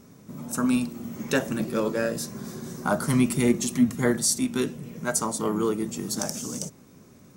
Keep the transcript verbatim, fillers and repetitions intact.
For me, definite go, guys. Uh, creamy cake, just be prepared to steep it. That's also a really good juice, actually.